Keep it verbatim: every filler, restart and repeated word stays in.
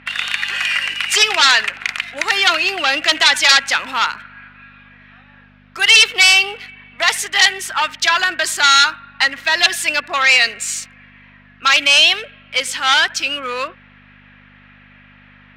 今晚我会用英文跟大家讲话。Good evening, residents of Jalan Besar and fellow Singaporeans. My name is He Ting Ru.